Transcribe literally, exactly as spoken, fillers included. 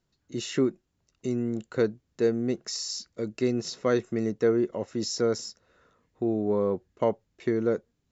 issued indictments against five military officers who were popular